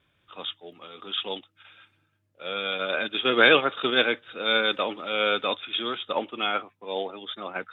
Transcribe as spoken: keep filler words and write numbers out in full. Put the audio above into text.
Gazprom uh, Rusland. Uh, dus we hebben heel hard gewerkt, uh, de, uh, de adviseurs, de ambtenaren vooral, heel veel snelheid